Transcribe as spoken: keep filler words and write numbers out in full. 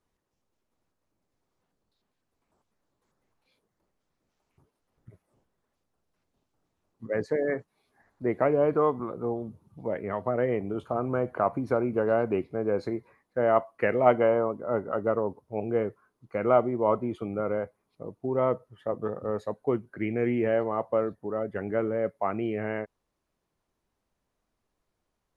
वैसे देखा जाए तो अब तो यहाँ हमारे हिंदुस्तान में काफ़ी सारी जगह है देखने जैसी। चाहे आप केरला गए हो अ, अगर होंगे, केरला भी बहुत ही सुंदर है। अ, पूरा सब अ, सब कुछ ग्रीनरी है वहाँ पर, पूरा जंगल है, पानी है।